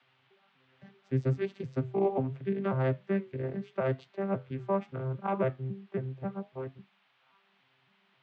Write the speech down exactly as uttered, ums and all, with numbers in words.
Sie ist das wichtigste Forum für die innerhalb der Gestalttherapie forschenden und arbeitenden Therapeuten.